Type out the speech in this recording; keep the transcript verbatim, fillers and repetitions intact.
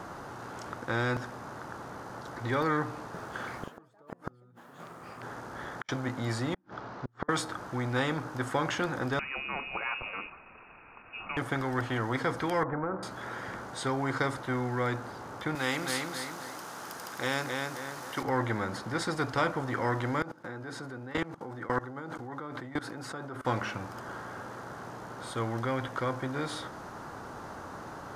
And the other should be easy. First we name the function, and then same thing over here. We have two arguments, so we have to write two names and, and two arguments. This is the type of the argument, and this is the name of the argument we're going to use inside the function. So we're going to copy this